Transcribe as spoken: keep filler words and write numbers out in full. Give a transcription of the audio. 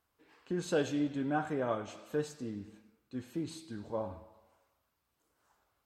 qu'il s'agit du mariage festif du Fils du roi.